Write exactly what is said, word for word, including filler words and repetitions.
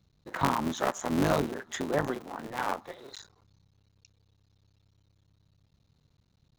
Comms are familiar to everyone nowadays.